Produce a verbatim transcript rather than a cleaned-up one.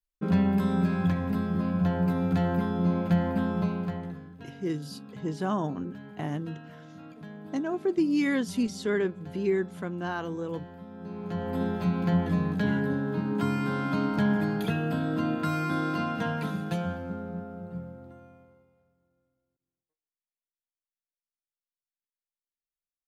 his his own, and and over the years he sort of veered from that a little.